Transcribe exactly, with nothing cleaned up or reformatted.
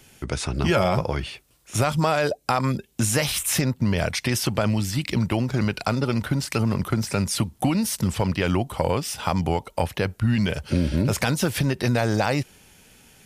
besser, ne? Ja. Bei euch. Sag mal, am sechzehnten März stehst du bei Musik im Dunkeln mit anderen Künstlerinnen und Künstlern zugunsten vom Dialoghaus Hamburg auf der Bühne. Mhm. Das Ganze findet in der Leipzig